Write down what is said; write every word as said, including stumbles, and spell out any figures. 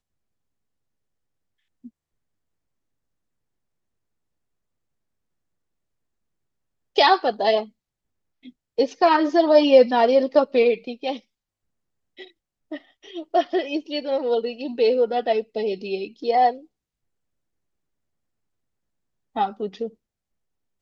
क्या पता है? इसका आंसर वही है, नारियल का पेड़, ठीक है। पर इसलिए तो मैं बोल रही कि बेहुदा टाइप पहेली है कि यार। हाँ, पूछो।